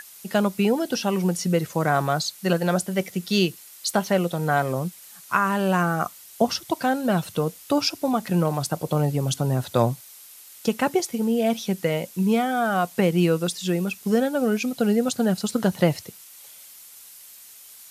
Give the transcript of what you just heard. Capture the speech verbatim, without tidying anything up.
ικανοποιούμε τους άλλους με τη συμπεριφορά μας, δηλαδή να είμαστε δεκτικοί στα θέλω των άλλων, αλλά όσο το κάνουμε αυτό, τόσο απομακρυνόμαστε από τον ίδιο μας τον εαυτό. Και κάποια στιγμή έρχεται μια περίοδο στη ζωή μας που δεν αναγνωρίζουμε τον ίδιο μας τον εαυτό στον καθρέφτη.